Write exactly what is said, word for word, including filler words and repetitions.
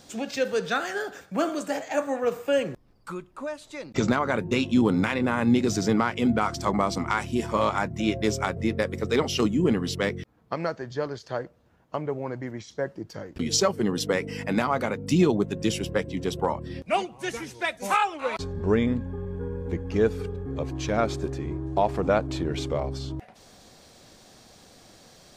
with your vagina? When was that ever a thing? Good question. Because now I got to date you and ninety-nine niggas is in my inbox talking about some, I hit her, I did this, I did that, because they don't show you any respect. I'm not the jealous type. I'm the want to be respected type. For yourself any respect, and now I got to deal with the disrespect you just brought. No disrespect tolerate. Bring the gift of chastity. Offer that to your spouse.